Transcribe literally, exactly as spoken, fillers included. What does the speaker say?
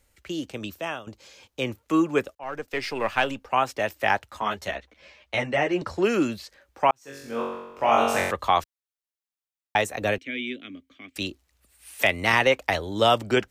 P can be found in food with artificial or highly processed fat content. And that includes processed milk products for coffee. Guys, I got to tell you, I'm a coffee fanatic. I love good